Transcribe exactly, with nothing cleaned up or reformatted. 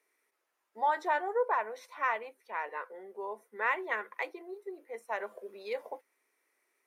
ماجرا رو براش تعریف کردم. اون گفت مریم اگه میدونی پسر خوبیه خب